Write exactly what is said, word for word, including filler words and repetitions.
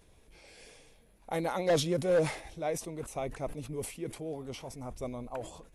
eine engagierte Leistung gezeigt hat, nicht nur vier Tore geschossen hat, sondern auch